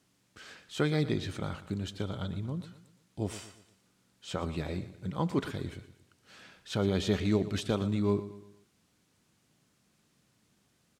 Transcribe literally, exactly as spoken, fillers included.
Zou jij deze vraag kunnen stellen aan iemand? Of zou jij een antwoord geven? Zou jij zeggen, joh, bestel een nieuwe